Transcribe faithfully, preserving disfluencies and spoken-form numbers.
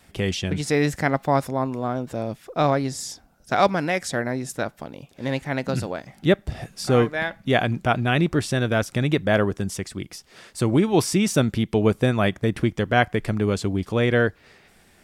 Would you say this kind of falls along the lines of, oh, I just, so, oh, my neck's hurt, and I just stuff funny, and then it kind of goes away? Yep. So, like yeah, about ninety percent of that's going to get better within six weeks. So we will see some people within, like, they tweak their back, they come to us a week later,